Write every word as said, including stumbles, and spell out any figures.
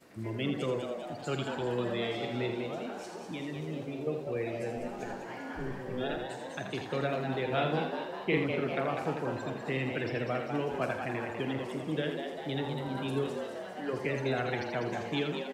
el momento histórico de Medellín, y en ese sentido, pues, atesora un legado que nuestro trabajo consiste en preservarlo para generaciones futuras, y en ese sentido, lo que es la restauración